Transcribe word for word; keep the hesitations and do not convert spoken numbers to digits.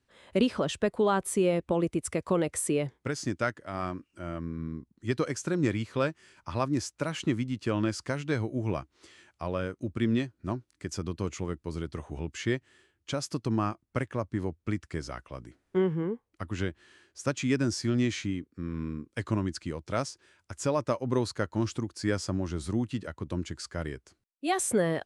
Rýchle špekulácie, politické konexie. Presne tak a um, je to extrémne rýchle a hlavne strašne viditeľné z každého uhla. Ale úprimne, no, keď sa do toho človek pozrie trochu hlbšie, často to má prekvapivo plytké základy. Uh-huh. Akože stačí jeden silnejší mm, ekonomický otras a celá tá obrovská konštrukcia sa môže zrútiť ako domček z kariet. Jasné,